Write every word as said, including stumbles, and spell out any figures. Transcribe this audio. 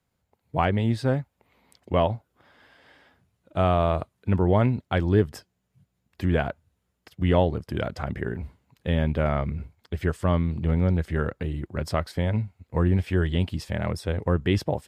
Why, may you say? Well, uh, number one, I lived through that. We all lived through that time period. And um, if you're from New England, if you're a Red Sox fan, or even if you're a Yankees fan, I would say, or a baseball